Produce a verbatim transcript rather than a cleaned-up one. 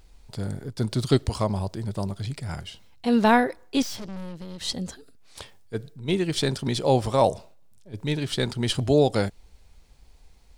uh, het een te druk programma had in het andere ziekenhuis. En waar is het middenrifcentrum? Het middenrifcentrum is overal. Het middenrifcentrum is geboren